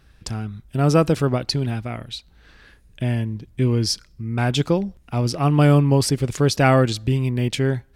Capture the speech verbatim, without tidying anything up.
time. And I was out there for about two and a half hours. And it was magical. I was on my own mostly for the first hour, just being in nature.